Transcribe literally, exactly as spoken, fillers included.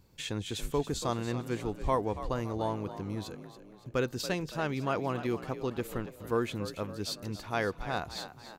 just focus on an individual part while playing along with the music. But at the same time, you might want to do a couple of different versions of this entire pass.